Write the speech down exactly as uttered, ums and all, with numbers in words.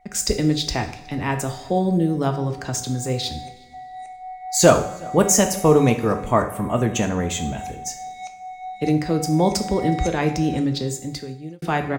text-to-image tech and adds a whole new level of customization. So, what sets PhotoMaker apart from other generation methods? It encodes multiple input I D images into a unified representation.